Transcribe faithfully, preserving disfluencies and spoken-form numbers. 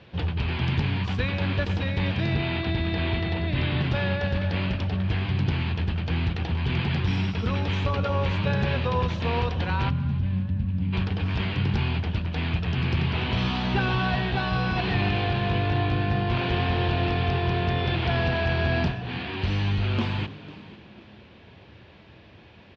sin decidirme. Cruzo los dedos otra vez.